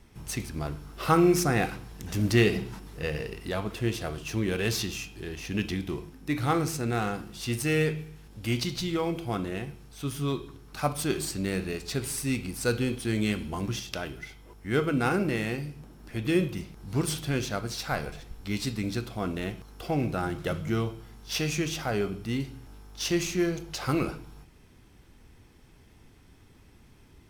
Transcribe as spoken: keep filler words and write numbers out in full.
정말 항상야 듬제 야부 퇴샤부 중열에시 쉬는 dig도 디칸스나 시제 게지지 용토네 수수 탑수 스네데 첩시기 사든 중에 망부시다요 여번난네 표된디 부르스 퇴샤부 차요 게지 등제 토네 통단 yap교 최슈 차요디 최슈 장라